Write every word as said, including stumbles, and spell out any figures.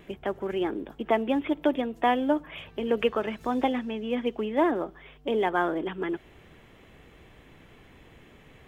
que está ocurriendo. Y también, cierto, orientarlo en lo que corresponde a las medidas de cuidado, el lavado de las manos